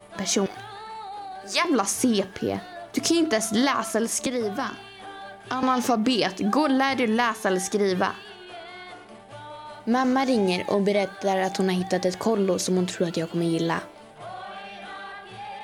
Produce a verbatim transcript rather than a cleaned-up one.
person. Jävla C P. Du kan inte ens läsa eller skriva. Analfabet, gå och lär dig läsa eller skriva. Mamma ringer och berättar att hon har hittat ett kollo som hon tror att jag kommer gilla.